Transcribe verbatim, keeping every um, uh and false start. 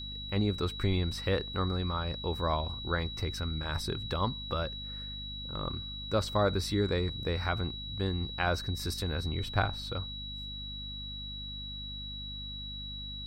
any of those premiums hit, normally my overall rank takes a massive dump, but um, thus far this year they, they haven't been as consistent as in years past. So